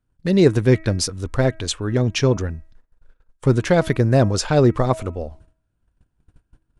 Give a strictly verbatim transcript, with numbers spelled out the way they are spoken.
Many of the victims of the practice were young children, for the traffic in them was highly profitable.